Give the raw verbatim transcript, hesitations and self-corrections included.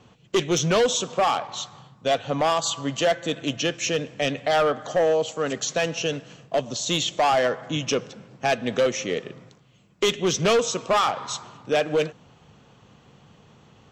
It was no surprise that Hamas rejected Egyptian and Arab calls for an extension of the ceasefire Egypt had negotiated. It was no surprise that when